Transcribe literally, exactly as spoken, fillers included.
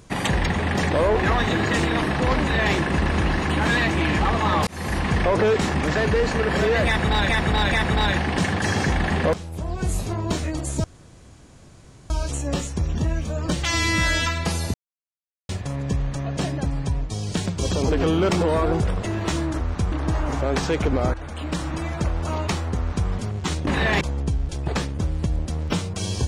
Oh. Ja, jullie zitten hier op voor iedereen. Ga er weg hier, allemaal. Oké, okay, we zijn bezig met het project. Kijk vanuit, kijk vanuit, kijk vanuit. Dat is een lekker luchtwarm. We gaan het zeker maken.